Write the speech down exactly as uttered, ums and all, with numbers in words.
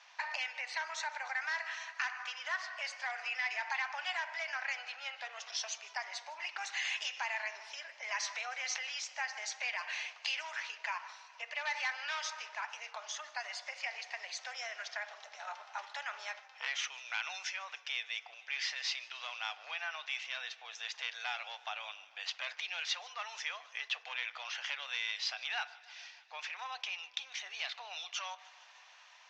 Empezamos a programar actividad extraordinaria para poner a pleno rendimiento en nuestros hospitales públicos y para reducir las peores listas de espera quirúrgica, de prueba diagnóstica y de consulta de especialista en la historia de nuestra autonomía. Es un anuncio que de cumplirse sin duda una buena noticia después de este largo parón vespertino. El segundo anuncio, hecho por el consejero de Sanidad, confirmaba que en quince días como mucho